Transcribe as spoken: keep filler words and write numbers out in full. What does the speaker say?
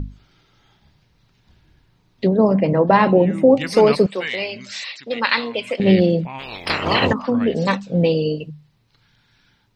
Đúng rồi, phải nấu ba bốn phút Given sôi sùng other sục lên. things to Nhưng mà ăn cái become sợi a mì cá nó không bị nặng compromise. nề.